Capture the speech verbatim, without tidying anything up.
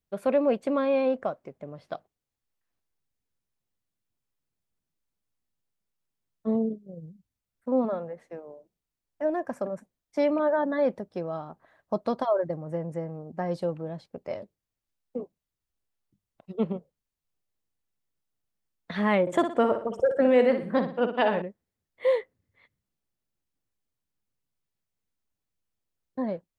それもいちまん円以下って言ってました。うん。そうなんですよ。でもなんかその、スチーマーがないときは、ホットタオルでも全然大丈夫らしくて。うん。はい、ちょっとおすすめです、ホットタオル。はい。